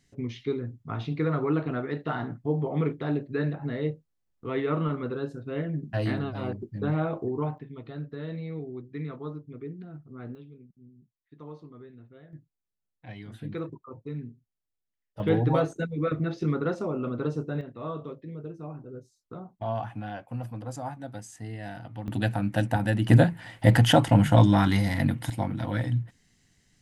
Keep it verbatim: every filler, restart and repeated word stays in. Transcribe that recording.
مشكله، عشان كده انا بقول لك انا بعدت عن الحب عمري بتاع الابتدائي، ان احنا ايه غيرنا المدرسه، فاهم؟ ايوه انا ايوه فهمت. سبتها ورحت في مكان تاني والدنيا باظت ما بيننا، فما عدناش بن... في تواصل ما بيننا، فاهم؟ ايوه عشان كده فهمت. فكرتني. طب دخلت بقى هو، الثانوي بقى في نفس المدرسه ولا مدرسه تانيه؟ انت اه انت قلت لي مدرسه واحده بس، صح؟ اه احنا كنا في مدرسة واحدة، بس هي برضو جت عن تالتة اعدادي كده. هي كانت شاطرة ما شاء الله عليها، يعني بتطلع من الاوائل.